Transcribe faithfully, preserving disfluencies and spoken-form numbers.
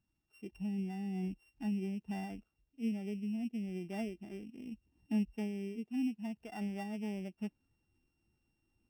became known under the tag, you know, they'd be wanting to be dedicated. And so you kind of have to unravel the